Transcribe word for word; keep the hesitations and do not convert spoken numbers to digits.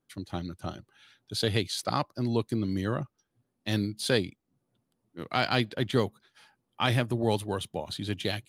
from time to time to say, hey, stop and look in the mirror and say, I, I, I joke, I have the world's worst boss. He's a jack